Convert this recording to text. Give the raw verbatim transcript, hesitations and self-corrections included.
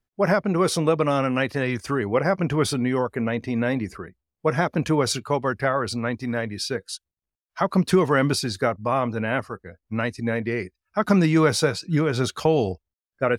What happened to us in Lebanon in nineteen eighty-three? What happened to us in New York in nineteen ninety-three? What happened to us at Khobar Towers in nineteen ninety-six? How come two of our embassies got bombed in Africa in nineteen ninety-eight? How come the U S S U S S Cole got a